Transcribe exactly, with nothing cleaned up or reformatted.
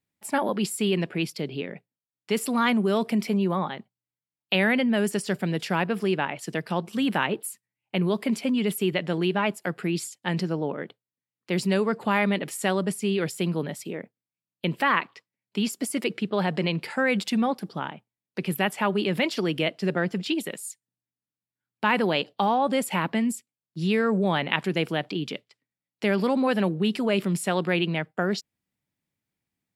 That's not what we see in the priesthood here. This line will continue on. Aaron and Moses are from the tribe of Levi, so they're called Levites, and we'll continue to see that the Levites are priests unto the Lord. There's no requirement of celibacy or singleness here. In fact, these specific people have been encouraged to multiply, because that's how we eventually get to the birth of Jesus. By the way, all this happens year one after they've left Egypt. They're a little more than a week away from celebrating their first